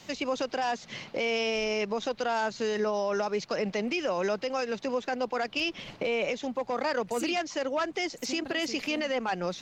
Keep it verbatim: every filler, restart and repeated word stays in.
No sé si vosotras eh, vosotras lo, lo habéis entendido. Lo tengo, lo estoy buscando por aquí. Eh, es un poco raro. Podrían sí. ser guantes, siempre, siempre es higiene de manos.